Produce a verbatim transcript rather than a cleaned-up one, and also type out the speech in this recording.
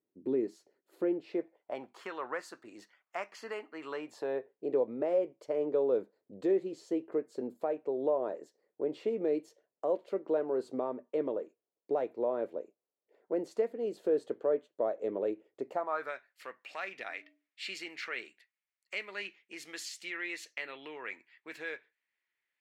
bliss, friendship, and killer recipes accidentally leads her into a mad tangle of dirty secrets and fatal lies when she meets ultra-glamorous mum Emily, Blake Lively. When Stephanie's first approached by Emily to come over for a play date, she's intrigued. Emily is mysterious and alluring, with her